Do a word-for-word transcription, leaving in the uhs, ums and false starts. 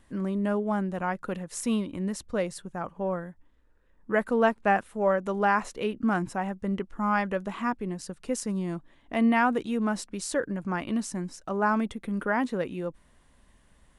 certainly no one that I could have seen in this place without horror. Recollect that for the last eight months I have been deprived of the happiness of kissing you, and now that you must be certain of my innocence, allow me to congratulate you